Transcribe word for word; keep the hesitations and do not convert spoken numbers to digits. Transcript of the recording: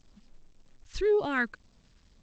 through our